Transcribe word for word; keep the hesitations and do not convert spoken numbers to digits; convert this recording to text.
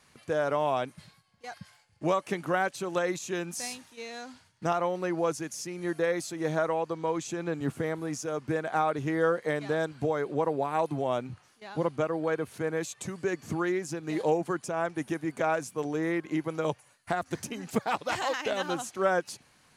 Put that on. Yep. Well, congratulations. Thank you. Not only was it senior day, so you had all the motion and your family's uh, been out here, and yeah. then, boy, what a wild one. Yeah. What a better way to finish. Two big threes in the yeah. overtime to give you guys the lead, even though half the team fouled out down the stretch.